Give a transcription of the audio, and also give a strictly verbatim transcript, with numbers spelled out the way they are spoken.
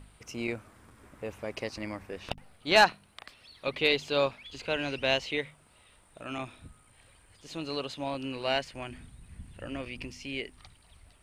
to you if I catch any more fish. Yeah. Okay, so just caught another bass here. I don't know. This one's a little smaller than the last one. I don't know if you can see it